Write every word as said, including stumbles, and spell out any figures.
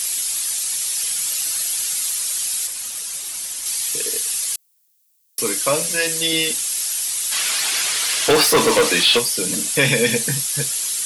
それ完全にホストとかと一緒っすよね。